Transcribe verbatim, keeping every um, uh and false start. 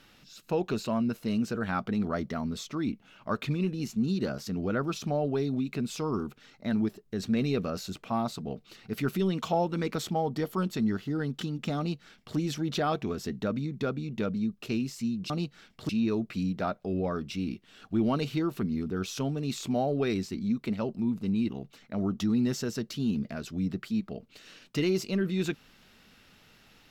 focus on the things that are happening right down the street. Our communities need us in whatever small way we can serve, and with as many of us as possible. If you're feeling called to make a small difference and you're here in King County, please reach out to us at w w w dot k c g o p dot org. We want to hear from you. There are so many small ways that you can help move the needle, and we're doing this as a team, as we the people. Today's interview is a